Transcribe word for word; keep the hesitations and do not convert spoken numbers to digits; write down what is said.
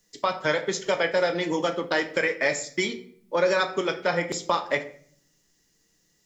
spa therapist का better earning होगा तो टाइप करें एस टी, और अगर आपको लगता है कि स्पा